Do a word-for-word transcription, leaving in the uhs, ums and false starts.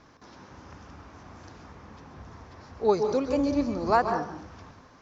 Ой, только не ревнуй, ладно?